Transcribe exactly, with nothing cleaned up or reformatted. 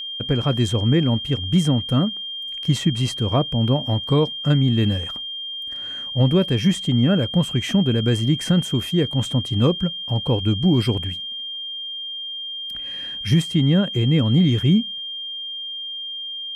appellera désormais l'Empire byzantin, qui subsistera pendant encore un millénaire. On doit à Justinien la construction de la basilique Sainte-Sophie à Constantinople, encore debout aujourd'hui. Justinien est né en Illyrie,